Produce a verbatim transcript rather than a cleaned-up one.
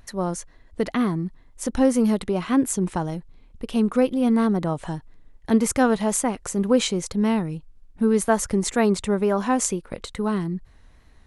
was that Anne, supposing her to be a handsome fellow, became greatly enamoured of her, and discovered her sex and wishes to Mary, who was thus constrained to reveal her secret to Anne.